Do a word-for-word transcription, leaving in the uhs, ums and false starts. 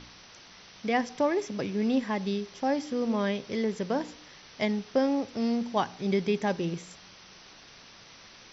There are stories about Yuni Hadi, Choy Su Moi Elizabeth, and Png Eng Huat in the database.